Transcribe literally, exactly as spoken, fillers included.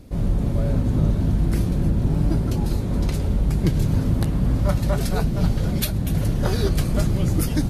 Bayağı